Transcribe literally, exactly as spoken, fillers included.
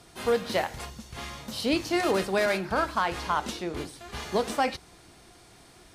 for a jet. She too is wearing her high top shoes. Looks like